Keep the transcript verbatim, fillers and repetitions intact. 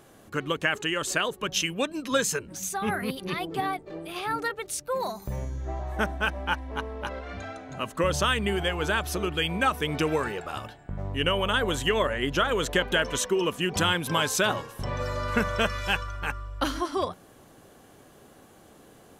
Could look after yourself, but she wouldn't listen. Sorry, I got held up at school. Of course, I knew there was absolutely nothing to worry about. You know, when I was your age, I was kept after school a few times myself. Oh.